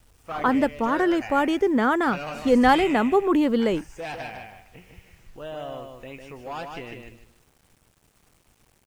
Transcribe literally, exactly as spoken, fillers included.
அந்த பாடலை பாடியது நானா? என்னாலே நம்ப முடியவில்லை. Well, thanks for watching.